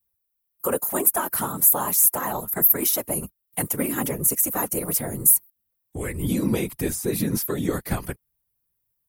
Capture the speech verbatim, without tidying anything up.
Go to quince.com slash style for free shipping and three sixty-five day returns. When you make decisions for your company.